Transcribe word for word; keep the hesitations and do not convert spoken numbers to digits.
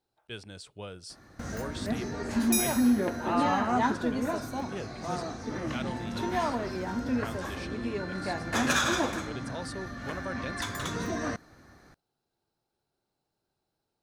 business was more stable. 아, 양쪽에 있었어. Yeah, because not only is 투명하게 양쪽에 있었어. 이게 온 게 아니라. but it's also one of our densest.